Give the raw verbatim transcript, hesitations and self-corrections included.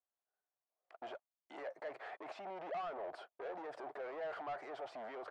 Dus ja, kijk, ik zie nu die Arnold. Hè, die heeft een carrière gemaakt. Eerst was hij wereld